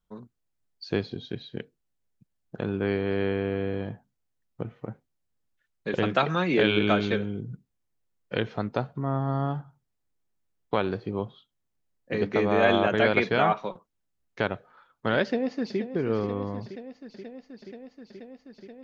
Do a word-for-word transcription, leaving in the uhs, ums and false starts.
Sí, sí, sí, sí. El de... ¿Cuál fue? El El, que- fantasma y el caballero. el, el fantasma... ¿Cuál decís vos? ¿El que El que te da el estaba arriba de la ataque para ciudad? abajo. Claro. Bueno, ese, ese sí, pero...